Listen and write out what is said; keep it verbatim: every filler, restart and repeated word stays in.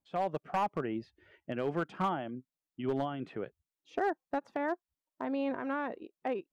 saw the properties, and over time, you align to it. Sure, that's fair. I mean, I'm not, I,